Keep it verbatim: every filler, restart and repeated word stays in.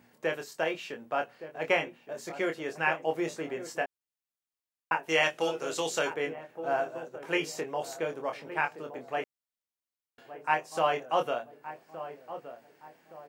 devastation. But again, uh, security has now obviously been stepped up at the airport. There's also been uh, the police in Moscow, the Russian capital, have been placed outside other